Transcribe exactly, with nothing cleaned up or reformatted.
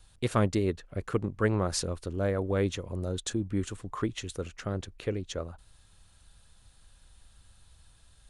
If I did, I couldn't bring myself to lay a wager on those two beautiful creatures that are trying to kill each other.